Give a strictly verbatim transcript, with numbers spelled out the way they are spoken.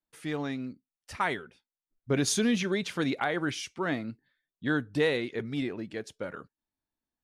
feeling tired. But as soon as you reach for the Irish Spring, your day immediately gets better.